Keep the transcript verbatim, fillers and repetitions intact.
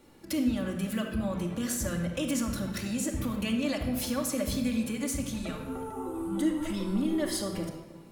Soutenir le développement des personnes et des entreprises pour gagner la confiance et la fidélité de ses clients. Depuis mille neuf cent quatre-vingt-dix,